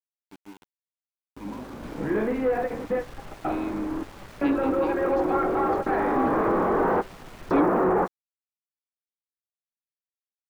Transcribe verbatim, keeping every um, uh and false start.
Le milieu avec cette... numéro un.